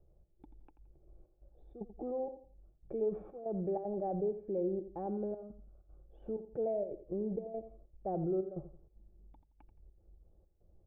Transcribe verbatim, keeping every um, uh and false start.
Suklu klefue blanga beflei amla sukle nde tablono.